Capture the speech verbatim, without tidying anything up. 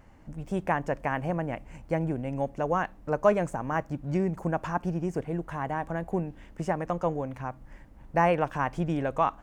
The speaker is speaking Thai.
วิธีการจัดการให้มันเนี่ยยังอยู่ในงบแล้วว่าแล้วก็ยังสามารถหยิบยื่นคุณภาพที่ดีที่สุดให้ลูกค้าได้เพราะนั้นคุณพิชาไม่ต้องกังวลครับได้ราคาที่ดีแล้วก็